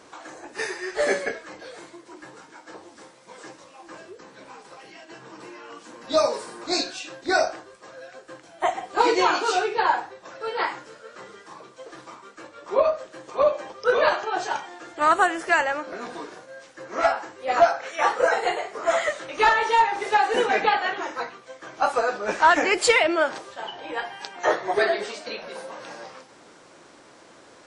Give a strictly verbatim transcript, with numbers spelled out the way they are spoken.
Jo, idź, jo! Kiedy idź? No, fare il scala, ma... Ja, ja, ja. Gara, gara, pisate, non è gata, non è gata. A fare. A decem. Ma vedi, ci strippi.